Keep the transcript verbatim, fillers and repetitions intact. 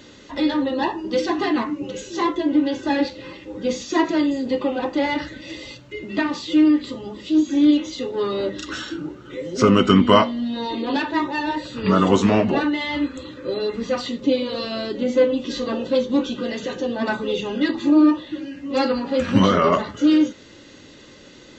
énormément, des centaines, hein, des centaines de messages, des centaines de commentaires, d'insultes sur mon physique, sur euh, ça m'étonne pas. Mon, mon apparence, malheureusement, bon. Moi-même. Euh, vous insultez euh, des amis qui sont dans mon Facebook qui connaissent certainement la religion mieux que vous. Moi, dans mon Facebook, voilà. J'ai des artistes.